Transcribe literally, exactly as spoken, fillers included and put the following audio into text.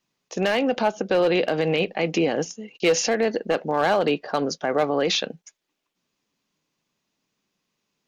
Denying the possibility of innate ideas, he asserted that morality comes by revelation.